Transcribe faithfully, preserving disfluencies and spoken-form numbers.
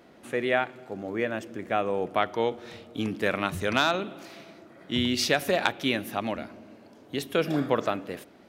Feria, como bien ha explicado Paco, internacional y se hace aquí en Zamora. Y esto es muy importante.